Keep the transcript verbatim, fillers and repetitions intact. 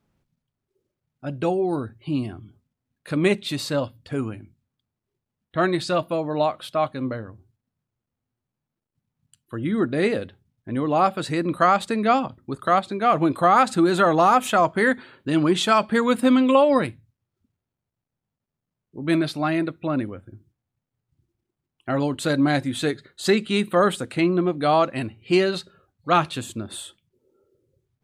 Adore Him. Commit yourself to Him. Turn yourself over lock, stock, and barrel. For you are dead, and your life is hid in Christ in God, with Christ in God. When Christ, who is our life, shall appear, then we shall appear with Him in glory. We'll be in this land of plenty with Him. Our Lord said in Matthew six, seek ye first the kingdom of God and His righteousness.